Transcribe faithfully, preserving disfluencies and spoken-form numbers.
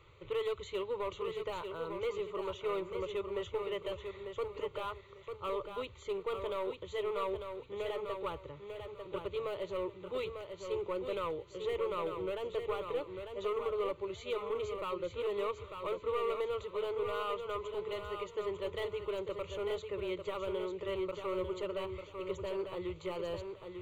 Tot allò que si algú vol sol·licitar més informació o informació més concreta pot trucar al vuit cinquanta-nou zero nou noranta-quatre. Repetim, és el vuit cinquanta-nou zero nou noranta-quatre, és el número de la policia municipal de Torelló, on probablement els hi podran donar els noms concrets d'aquestes entre trenta i quaranta persones que viatjaven en un tren Barcelona-Puigcerdà i que estan allotjades